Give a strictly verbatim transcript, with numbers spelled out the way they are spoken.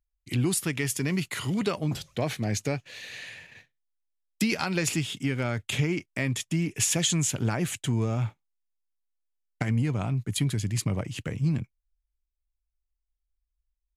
illustre Gäste, nämlich Kruder und Dorfmeister, die anlässlich ihrer K and D Sessions Live Tour bei mir waren, beziehungsweise diesmal war ich bei ihnen.